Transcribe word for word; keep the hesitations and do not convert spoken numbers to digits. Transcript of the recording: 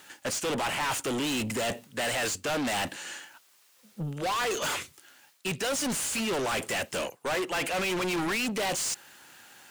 That's still about half the league that, that has done that. Why? It doesn't feel like that, though, right? Like, I mean, when you read that,